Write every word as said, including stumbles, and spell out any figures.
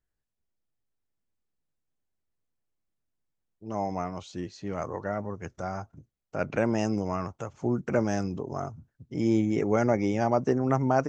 No, mano, sí, sí, va a tocar porque está, está tremendo, mano, está full tremendo, mano. Y bueno, aquí mi mamá tiene unas